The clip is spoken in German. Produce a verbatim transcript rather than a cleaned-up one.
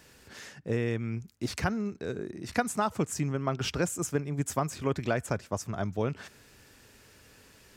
Ähm, ich kann äh, ich kann es nachvollziehen, wenn man gestresst ist, wenn irgendwie zwanzig Leute gleichzeitig was von einem wollen.